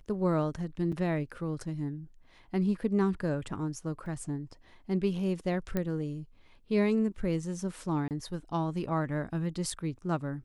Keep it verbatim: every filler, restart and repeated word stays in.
The world had been very cruel to him, and he could not go to Onslow Crescent and behave there prettily, hearing the praises of Florence with all the ardour of a discreet lover.